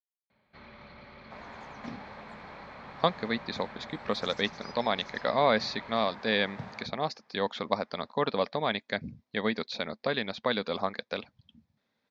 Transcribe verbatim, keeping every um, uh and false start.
Hanke võitis hoopis Küprosele peitunud omanikega A S Signaal D M, kes on aastate jooksul vahetanud korduvalt omanikke ja võidutsenud Tallinnas paljudel hangetel.